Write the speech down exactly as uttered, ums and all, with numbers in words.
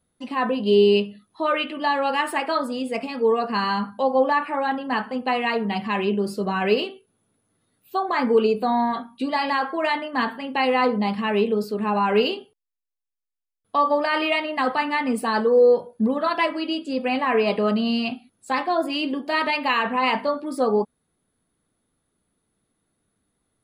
Cabrigi, Hori to La Roga Psychosis, the Kangoroka, Ogola Karani Mapping by Rai Unaikari, Lusubari. Thong my Guliton, July La Kurani Mapping by Rai Unaikari, Lusuhavari. Ogola Lirani Naupanga Nisalu, Bruno Daiwidi Gibran Lariadoni, Psychosis, Luta Danga, Priaton Pusogo.